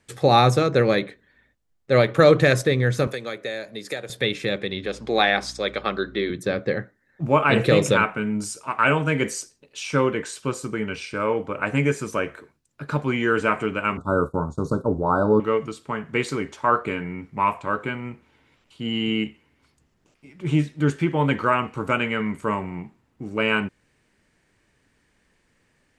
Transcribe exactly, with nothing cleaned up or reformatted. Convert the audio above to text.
Plaza. They're like they're like protesting or something like that, and he's got a spaceship and he just blasts like a hundred dudes out there What I and think kills them. happens, I I don't think it's showed explicitly in a show, but I think this is like a couple of years after the Empire formed. So it's like a while ago at this point. Basically, Tarkin, Moff Tarkin, he he's there's people on the ground preventing him from land